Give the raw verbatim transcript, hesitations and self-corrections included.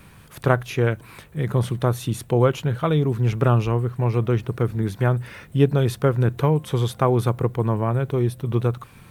w trakcie konsultacji społecznych, ale i również branżowych może dojść do pewnych zmian. Jedno jest pewne, to co zostało zaproponowane, to jest dodatkowe